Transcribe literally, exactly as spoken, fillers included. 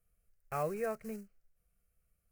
afjagning